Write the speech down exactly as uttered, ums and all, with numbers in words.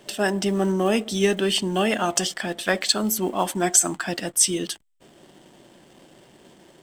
etwa indem man Neugier durch Neuartigkeit weckt und so Aufmerksamkeit erzielt.